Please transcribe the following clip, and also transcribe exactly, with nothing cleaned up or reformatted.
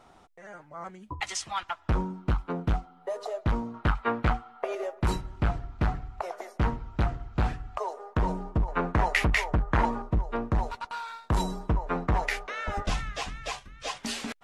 Damn, mommy. I just want to.